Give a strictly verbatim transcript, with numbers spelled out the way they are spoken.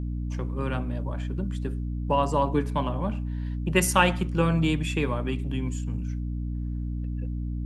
çok öğrenmeye başladım. İşte bazı algoritmalar var. Bir de scikit-learn diye bir şey var. Belki duymuşsundur.